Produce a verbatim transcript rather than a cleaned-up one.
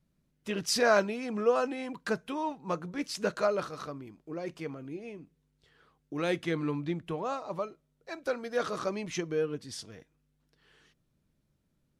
תרצה עניים, לא עניים, כתוב, מגבית צדקה לחכמים. אולי כי הם עניים, אולי כי הם לומדים תורה, אבל הם תלמידי החכמים שבארץ ישראל.